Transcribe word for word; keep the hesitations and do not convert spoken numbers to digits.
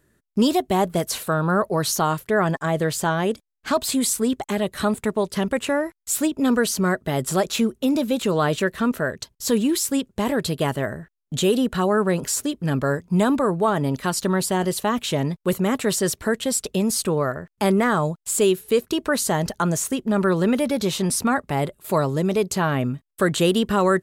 Need a bed that's firmer or softer on either side? Helps you sleep at a comfortable temperature? Sleep Number Smart Beds let you individualize your comfort, so you sleep better together. J D Power ranks Sleep Number number one in customer satisfaction with mattresses purchased in-store. And now, save fifty percent on the Sleep Number Limited Edition Smart Bed for a limited time. For J D Power